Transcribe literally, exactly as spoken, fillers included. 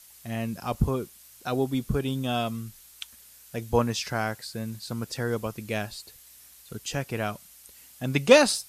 and I'll put I will be putting um like bonus tracks and some material about the guest. So check it out. And the guest